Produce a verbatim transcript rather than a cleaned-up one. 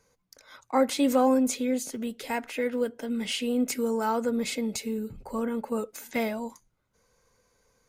Archie volunteers to be captured with the machine to allow the mission to "fail".